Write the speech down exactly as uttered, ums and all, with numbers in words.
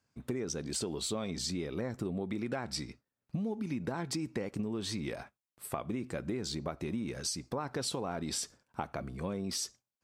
Empresa de soluções de eletromobilidade, mobilidade e tecnologia. Fabrica desde baterias e placas solares a caminhões,